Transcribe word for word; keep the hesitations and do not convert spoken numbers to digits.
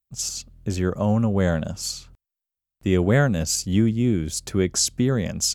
is your own awareness, the awareness you use to experience